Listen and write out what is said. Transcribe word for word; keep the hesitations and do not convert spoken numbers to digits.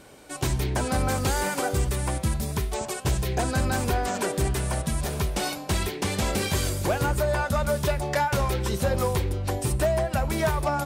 When I say I gotta check her out, she said no. Stella, we have a